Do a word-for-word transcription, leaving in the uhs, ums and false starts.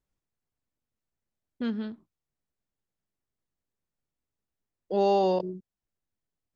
Hı hı. Oo.